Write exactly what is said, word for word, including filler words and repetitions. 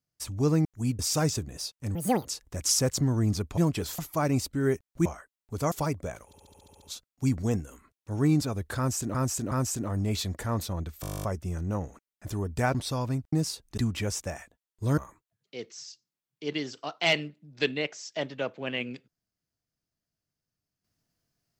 It's willing, we decisiveness, and resilience that sets Marines apart. We don't just fighting spirit, we are. With our fight battles, we win them. Marines are the constant, constant, constant our nation counts on to fight the unknown. And through adapt solving this, to do just that. Learn. It's, it is, uh, and the Knicks ended up winning